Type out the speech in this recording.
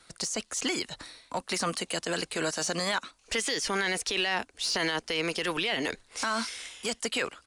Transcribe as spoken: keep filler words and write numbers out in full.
ett sexliv och liksom tycker att det är väldigt kul att testa nya. Precis, hon och hennes kille känner att det är mycket roligare nu. Ja, jättekul.